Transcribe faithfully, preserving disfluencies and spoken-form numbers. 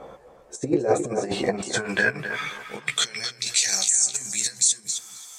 Sie lassen sich entzünden und können die Kerzen wieder zum